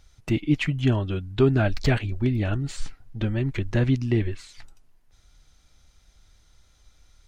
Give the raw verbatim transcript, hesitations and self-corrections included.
Il était étudiant de Donald Cary Williams, de même que David Lewis.